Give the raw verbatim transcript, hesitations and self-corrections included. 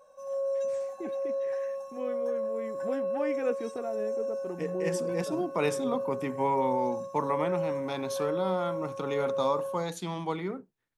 Muy, muy, muy, muy, muy graciosa la anécdota, pero Eh, muy Eso, eso bonita. me parece loco, tipo, por lo menos en Venezuela nuestro libertador fue Simón Bolívar